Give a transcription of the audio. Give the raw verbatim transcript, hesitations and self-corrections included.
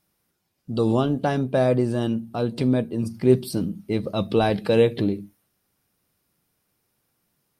The one-time pad is an ultimate inscription if applied correctly.